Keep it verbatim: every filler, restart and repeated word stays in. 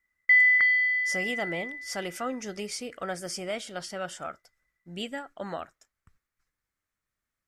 Seguidament se li fa un judici on es decideix la seva sort: vida o mort.